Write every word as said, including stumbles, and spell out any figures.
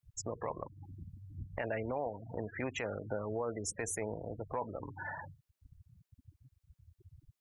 it's no problem. And I know in future the world is facing the problem.